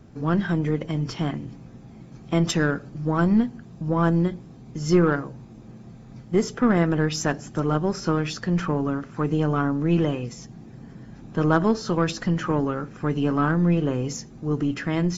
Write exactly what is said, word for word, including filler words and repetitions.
one hundred ten. Enter one one zero. This parameter sets the level source controller for the alarm relays. The level source controller for the alarm relays will be trans